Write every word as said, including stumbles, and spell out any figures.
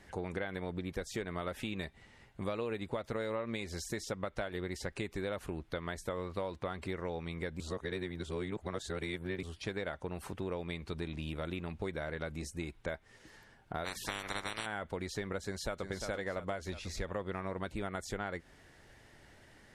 con grande mobilitazione, ma alla fine valore di quattro euro al mese, stessa battaglia per i sacchetti della frutta, ma è stato tolto anche il roaming. Adesso che succederà con un futuro aumento dell'I V A, lì non puoi dare la disdetta. Alessandra da Napoli, sembra sensato, sensato pensare che alla base ci sia proprio una normativa nazionale